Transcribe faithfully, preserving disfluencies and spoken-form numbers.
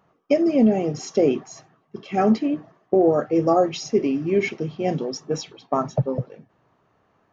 In the United States, the county or a large city usually handles this responsibility.